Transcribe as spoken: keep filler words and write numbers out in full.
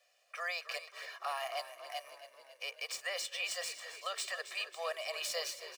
Greek, and, uh, and, and it's this. Jesus looks to the people and, and he says,